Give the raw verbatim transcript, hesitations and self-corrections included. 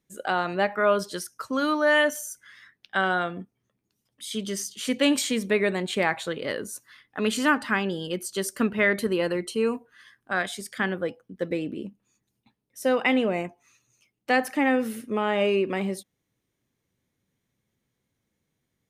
Um, that girl is just clueless. Um, she just, she thinks she's bigger than she actually is. I mean, she's not tiny. It's just compared to the other two, uh, she's kind of like the baby. So anyway, that's kind of my, my history.